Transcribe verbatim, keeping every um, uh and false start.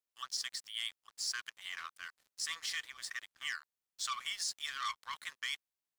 one sixty-eight, one seventy-eight out there. Same shit, he was hitting here. So he's either a broken bait